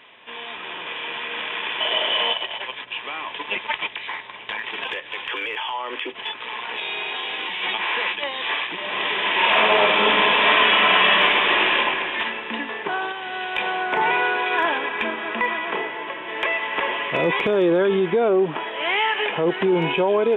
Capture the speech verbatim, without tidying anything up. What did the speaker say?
that commit harm to. Okay, there you go. Hope you enjoyed it.